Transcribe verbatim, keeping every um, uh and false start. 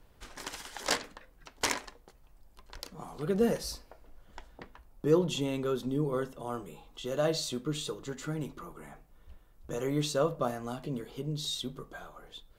Oh, look at this. Build Jango's New Earth Army, Jedi Super Soldier Training Program. Better yourself by unlocking your hidden superpowers.